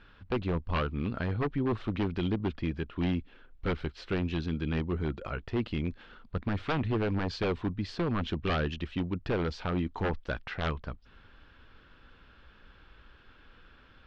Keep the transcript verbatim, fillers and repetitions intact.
Beg your pardon. I hope you will forgive the liberty that we, perfect strangers in the neighborhood, are taking, but my friend here and myself would be so much obliged if you would tell us how you caught that trout up